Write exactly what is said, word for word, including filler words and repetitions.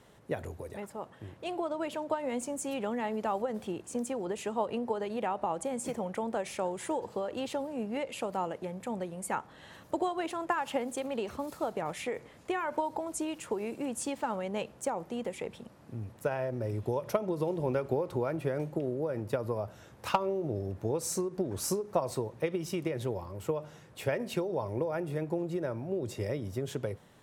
亚洲国家。没错，英国的卫生官员星期一仍然遇到问题。星期五的时候，英国的医疗保健系统中的手术和医生预约受到了严重的影响。不过，卫生大臣杰米里·亨特表示，第二波攻击处于预期范围内较低的水平。嗯，在美国，川普总统的国土安全顾问叫做汤姆·博斯布斯告诉 A B C 电视网说，全球网络安全攻击呢，目前已经是被